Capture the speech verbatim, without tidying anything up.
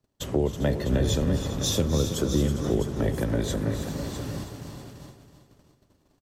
export mechanism similar to the import mechanism.